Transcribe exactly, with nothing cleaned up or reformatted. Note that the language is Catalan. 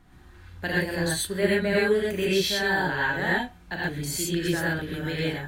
perquè les podem veure créixer a l'ara a principis de la primavera.